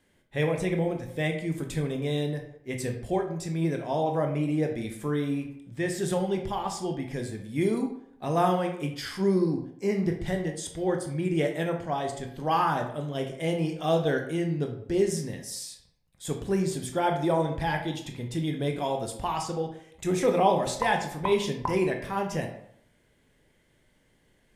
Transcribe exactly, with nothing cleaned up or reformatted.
Hey, I want to take a moment to thank you for tuning in. It's important to me that all of our media be free. This is only possible because of you allowing a true independent sports media enterprise to thrive unlike any other in the business. So please subscribe to the All In Package to continue to make all of this possible, to ensure that all of our stats, information, data, content,